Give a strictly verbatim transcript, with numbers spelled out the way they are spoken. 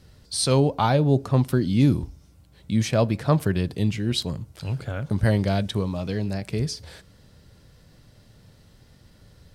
So I will comfort you. You shall be comforted in Jerusalem. Okay. Comparing God to a mother in that case.